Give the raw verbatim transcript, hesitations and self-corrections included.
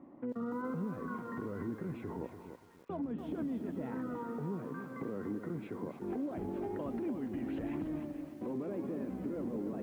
Лайк. Прагни кращого. Тому щомісяця. Лайк. Прагни кращого. Лайк. Отримуй більше. Обирайте Travel Life.